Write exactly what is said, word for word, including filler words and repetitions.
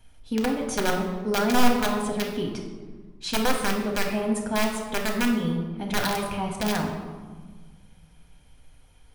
He read it to them, lying across at her feet. She listened with her hands clasped over her knee and her eyes cast down.